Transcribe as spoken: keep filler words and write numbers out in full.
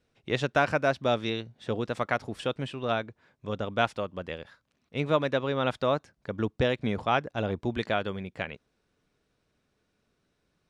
יש אתר חדש באוויר, שירות הפקת חופשות משודרג, ועוד הרבה הפתעות בדרך. אם כבר מדברים על הפתעות, קבלו פרק מיוחד על הרפובליקה הדומיניקנית.